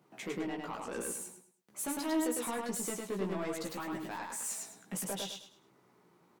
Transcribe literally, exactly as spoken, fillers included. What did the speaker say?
treatment and causes. Sometimes it's hard to sift through the noise to find the facts, especially